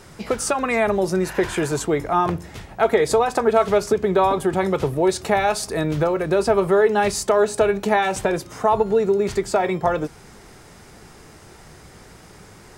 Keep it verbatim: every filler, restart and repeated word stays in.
Put so many animals in these pictures this week. Um, okay, so last time we talked about Sleeping Dogs, we were talking about the voice cast, and though it does have a very nice star-studded cast, that is probably the least exciting part of the